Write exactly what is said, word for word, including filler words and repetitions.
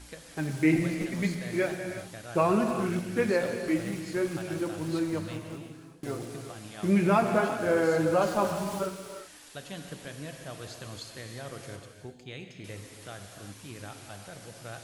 hani belli ki bir dağınık gözükse de belli kişilerin üstünde bunların yapılması diyor. Çünkü zaten e, zaten bunlar La gente per niente a Western Australia, Roger Cook, e ai Tile, Frontiera, a Darbo fra